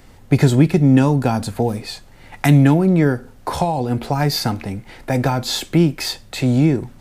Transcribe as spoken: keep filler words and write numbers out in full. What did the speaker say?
because we could know God's voice. And knowing your call implies something, that God speaks to you.